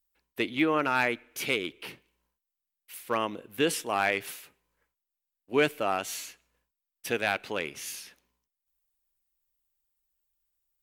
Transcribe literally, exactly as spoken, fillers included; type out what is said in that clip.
that you and I take from this life with us to that place.